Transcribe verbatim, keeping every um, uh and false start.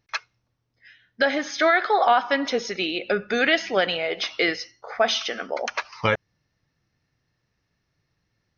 The historical authenticity of Buddhist lineage is questionable.